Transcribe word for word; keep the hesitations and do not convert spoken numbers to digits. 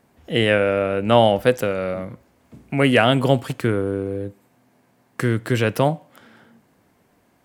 Et euh, non, en fait, euh, moi, il y a un Grand Prix que, que, que j'attends.